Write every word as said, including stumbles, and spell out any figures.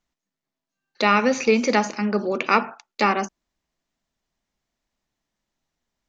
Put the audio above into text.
Davis lehnte das Angebot ab, da das